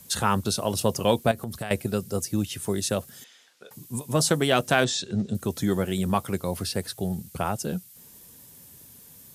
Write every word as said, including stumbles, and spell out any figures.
schaamtes, alles wat er ook bij komt kijken, dat, dat hield je voor jezelf. Was er bij jou thuis een, een cultuur waarin je makkelijk over seks kon praten?